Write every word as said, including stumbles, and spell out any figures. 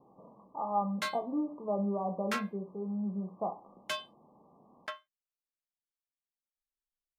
um, at least when you are delegating research.